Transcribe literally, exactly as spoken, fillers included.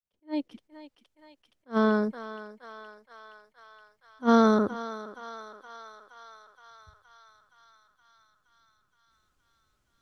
ないけないけないけああああああ